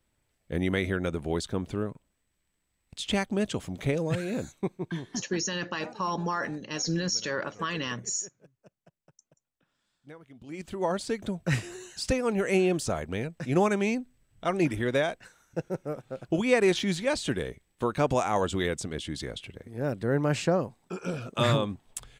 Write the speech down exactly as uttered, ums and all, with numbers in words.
And you may hear another voice come through. It's Jack Mitchell from K L I N. It's presented by Paul Martin as Minister of Finance. Now we can bleed through our signal. Stay on your A M side, man. You know what I mean? I don't need to hear that. Well, we had issues yesterday. For a couple of hours, we had some issues yesterday. Yeah, during my show. um,